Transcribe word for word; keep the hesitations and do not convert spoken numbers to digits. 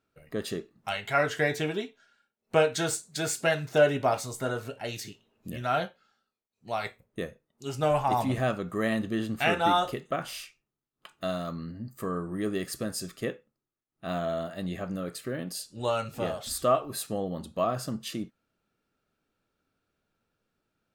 Go cheap. I encourage creativity, but just just spend thirty bucks instead of eighty. Yeah. You know, like yeah, there's no harm. If you have a grand vision for and, a big uh, kit bash, um, for a really expensive kit, uh, and you have no experience, learn first. Yeah, start with smaller ones. Buy some cheap.